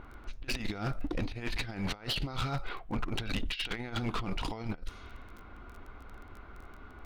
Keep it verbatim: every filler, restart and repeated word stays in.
billiger, enthält keinen Weichmacher und unterliegt strengeren Kontrollen als